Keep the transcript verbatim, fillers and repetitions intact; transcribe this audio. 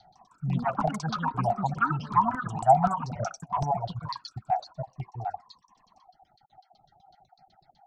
ni tampoc és la construcció del programa de respecte a les necessitats particulars.